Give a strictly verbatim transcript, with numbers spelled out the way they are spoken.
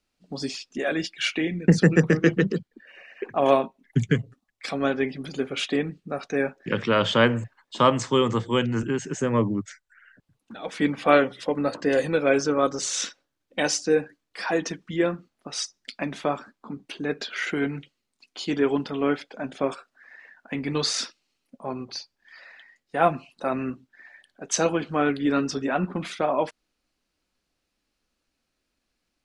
muss ich dir ehrlich gestehen, jetzt zurückrückend. Aber kann man, denke ich, ein bisschen verstehen nach der, Ja klar, Schaden, Schadensfreude unter Freunden ist, ist, ist ja immer gut. auf jeden Fall, vor allem nach der Hinreise war das erste kalte Bier, was einfach komplett schön die Kehle runterläuft, einfach ein Genuss. Und ja, dann erzähl ruhig mal, wie dann so die Ankunft war auf